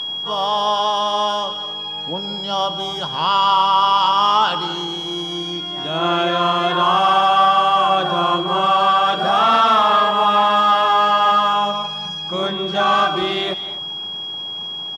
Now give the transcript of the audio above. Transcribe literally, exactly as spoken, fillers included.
Punya Bihari Jai Radha Madhav Kunj Bihari.